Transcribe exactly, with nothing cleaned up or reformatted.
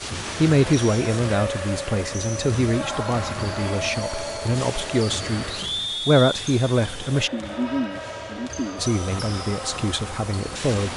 He made his way in and out of these places until he reached a bicycle dealer's shop in an obscure street, whereat he had left a machine this evening under the excuse of having it foiled.